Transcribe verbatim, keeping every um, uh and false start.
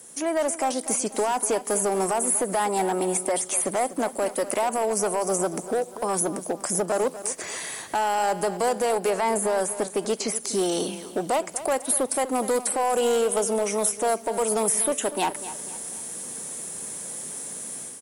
Може ли да разкажете ситуацията за онова заседание на Министерски съвет, на което е трябвало завода за Боклук, за, Боклук, за барут да бъде обявен за стратегически обект, което съответно да отвори възможността по-бързо да му се случват някакви